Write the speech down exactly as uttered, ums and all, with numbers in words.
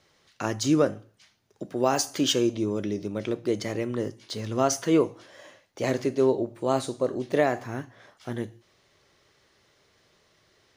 આજીવન ઉપવાસથી શહીદી ઓર લીધી, મતલબ કે જ્યારે એમને જેલવાસ થયો ત્યારથી તેઓ ઉપવાસ ઉપર ઉતર્યા હતા અને